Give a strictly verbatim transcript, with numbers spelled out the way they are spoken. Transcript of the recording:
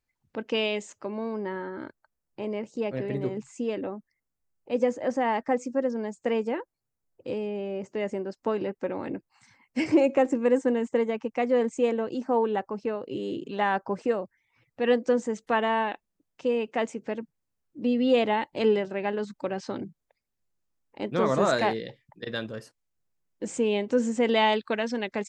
porque es como una energía Un que viene espíritu. del cielo. Ellas, o sea, Calcifer es una estrella, eh, estoy haciendo spoiler, pero bueno. Calcifer es una estrella que cayó del cielo y Howl la cogió y la acogió. Pero entonces, para que Calcifer viviera, él le regaló su corazón. No me Entonces, acordaba Ca- de, de tanto eso. sí, entonces él le da el corazón a Calcifer